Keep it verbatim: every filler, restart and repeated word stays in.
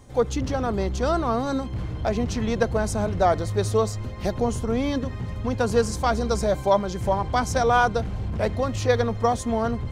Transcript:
Cotidianamente, ano a ano, a gente lida com essa realidade. As pessoas reconstruindo, muitas vezes fazendo as reformas de forma parcelada, e aí quando chega no próximo ano,